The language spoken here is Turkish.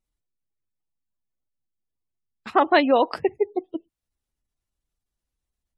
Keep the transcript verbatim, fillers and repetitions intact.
Ama yok.